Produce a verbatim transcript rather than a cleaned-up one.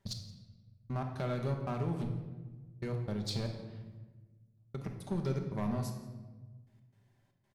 Marka Lego Paru w tej ofercie do klocków dedykowano